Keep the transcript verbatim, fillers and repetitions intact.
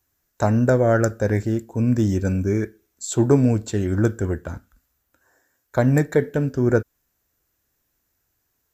தண்டவாளத்தருகே குந்தியிருந்து சுடுமூச்சை இழுத்து விட்டான். கண்ணுக்கெட்டும் தூர